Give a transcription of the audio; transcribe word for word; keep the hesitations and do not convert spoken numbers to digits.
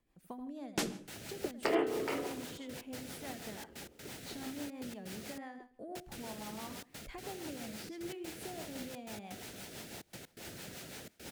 封面，这本书的封面是黑色的，上面有一个巫婆，她的脸是绿色的耶。